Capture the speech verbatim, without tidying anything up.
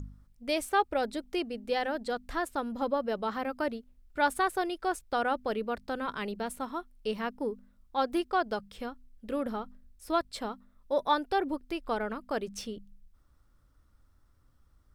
ଦେଶ ପ୍ରଯୁକ୍ତିବିଦ୍ୟାର ଯଥାସମ୍ଭବ ବ୍ୟବହାର କରି ପ୍ରଶାସନିକ ସ୍ତର ପରିବର୍ତ୍ତନ ଆଣିବା ସହ ଏହାକୁ ଅଧିକ ଦକ୍ଷ, ଦୃଢ଼, ସ୍ୱଚ୍ଛ ଓ ଅନ୍ତର୍ଭୁକ୍ତୀକରଣ କରିଛି ।